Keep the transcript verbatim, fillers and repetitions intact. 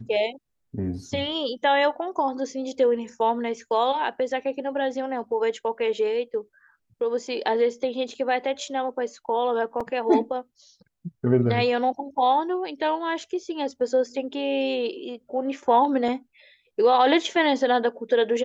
quer. Isso. Sim, então eu concordo sim de ter o uniforme na escola, apesar que aqui no Brasil, né, o povo é de qualquer jeito. Pra você, às vezes tem gente que vai até de chinelo pra escola, vai com qualquer roupa, É né? verdade. E eu não concordo, então acho que sim, as pessoas têm que ir com uniforme, né? Igual, olha a diferença, né, da cultura do